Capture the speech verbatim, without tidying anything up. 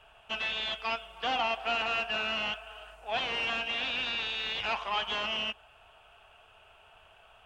قدر فهدى والذي أخرج